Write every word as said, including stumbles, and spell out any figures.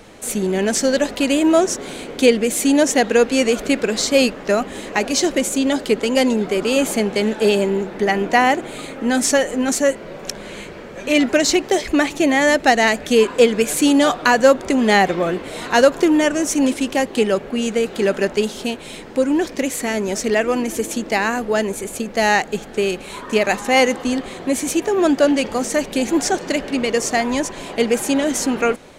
Nosotros queremos que el vecino se apropie de este proyecto. Aquellos vecinos que tengan interés en, ten, en plantar, nos, nos, el proyecto es más que nada para que el vecino adopte un árbol. Adopte un árbol significa que lo cuide, que lo protege por unos tres años. El árbol necesita agua, necesita este, tierra fértil, necesita un montón de cosas que en esos tres primeros años el vecino es un rol.